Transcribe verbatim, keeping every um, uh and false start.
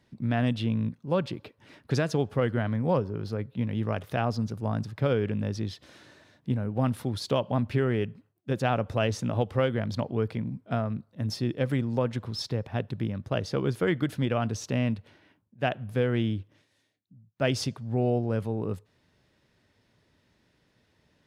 managing logic, because that's all programming was. It was like, you know, you write thousands of lines of code and there's this, you know, one full stop, one period that's out of place and the whole program's not working. Um, and so every logical step had to be in place. So it was very good for me to understand that very basic raw level of